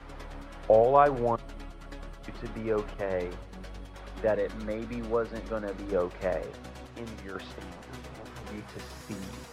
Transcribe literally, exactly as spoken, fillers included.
all I want to be okay, that it maybe wasn't going to be okay in your standard for you to see